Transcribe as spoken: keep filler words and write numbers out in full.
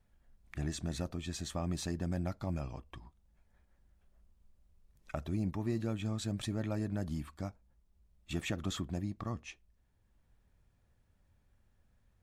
Měli jsme za to, že se s vámi sejdeme na Kamelotu. A to jim pověděl, že ho sem přivedla jedna dívka, že však dosud neví proč.